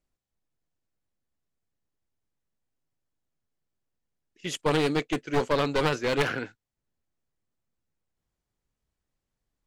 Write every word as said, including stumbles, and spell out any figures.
Hiç bana yemek getiriyor falan demez yer yani.